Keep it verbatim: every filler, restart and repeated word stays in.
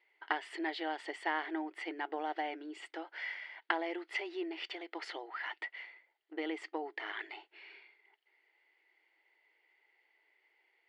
a snažila se sáhnout si na bolavé místo, ale ruce ji nechtěly poslouchat. Byly spoutány.